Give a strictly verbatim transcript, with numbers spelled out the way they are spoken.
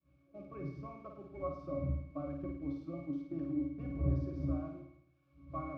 com pressão da população, para que possamos ter o tempo necessário para